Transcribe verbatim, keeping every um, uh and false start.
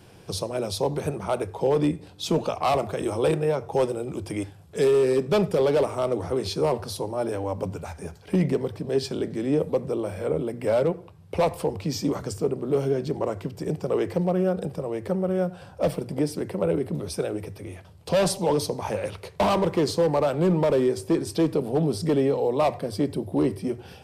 Soomaaliya soo bixin maxaa koodii suuqa caalamka iyo haleynaya koodina u tagay ee danta laga lahaana waxa weey shidaalka Soomaaliya waa badda dhexdeeda riiga markii meesha la geliyo badda la helo la gaaro platformkiisii wax kasta oo loo hagaajiyo maraakibta intana way ka marayaan intana way ka marayaan afarta gees way ka marayaan way ka buuxsanayaan way ka tagayaan toos buu uga soo baxay ceelka waxa markay soo maraan nin maraya state of Hormuz galiya oo laabkaasi Kuwait iyo